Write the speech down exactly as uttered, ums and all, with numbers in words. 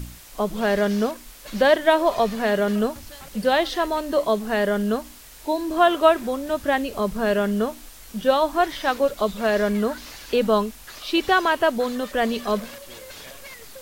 অভয়ারণ্য, দররাহ অভয়ারণ্য, জয়সামন্দ অভয়ারণ্য, কুম্ভলগড় বন্যপ্রাণী অভয়ারণ্য, জওহর সাগর অভয়ারণ্য এবং সীতা মাতা বন্যপ্রাণী অভয়ারণ্য।